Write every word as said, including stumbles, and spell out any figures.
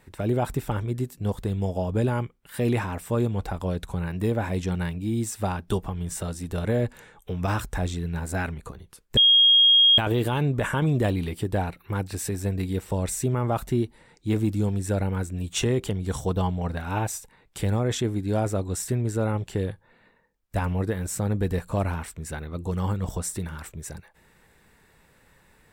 ولی وقتی فهمیدید نقطه مقابلم خیلی حرفای متقاعد کننده و هیجان انگیز و دوپامین سازی داره، اون وقت تجدید نظر میکنید. دقیقاً به همین دلیله که در مدرسه زندگی فارسی من وقتی یه ویدیو میذارم از نیچه که میگه خدا مرده است، کنارش یه ویدیو از آگوستین میذارم که در مورد انسان بدهکار حرف میزنه و گناه نخستین حرف میزنه.